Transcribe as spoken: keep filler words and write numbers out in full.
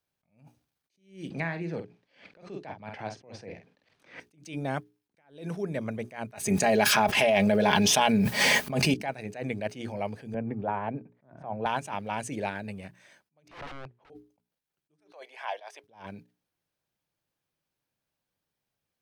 ที่ง่ายที่สุดก็คือกลับมา trust process จริงๆนะการเล่นหุ้นเนี่ยมันเป็นการตัดสินใจราคาแพงในเวลาอันสั้นบางทีการตัดสินใจหนึ่งนาทีของเรามันคือเงินหนึ่งล้านสองล้านสามล้านสี่ล้านอย่างเงี้ยบางทีมันรู้สึกตัวอีกทีหายไปแล้วสิบล้าน